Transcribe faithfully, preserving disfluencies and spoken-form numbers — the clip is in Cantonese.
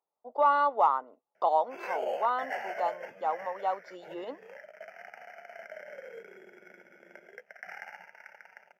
土瓜灣港桃灣附近有冇幼稚園？